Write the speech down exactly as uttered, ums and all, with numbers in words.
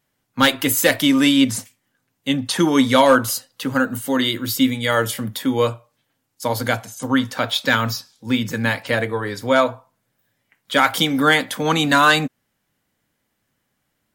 Mike Gesicki leads in Tua yards, two hundred forty-eight receiving yards from Tua. It's also got the three touchdowns, leads in that category as well. Jakeem Grant, twenty-nine.